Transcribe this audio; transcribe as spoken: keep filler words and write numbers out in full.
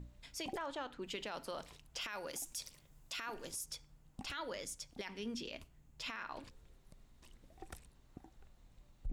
所以道教图就叫做 Taoist Taoist Taoist 两个音节 Tao